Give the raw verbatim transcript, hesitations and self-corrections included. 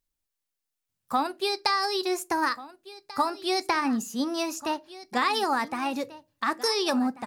コンピューターウイルスとは、コンピューターに侵入して害を与える悪意を持った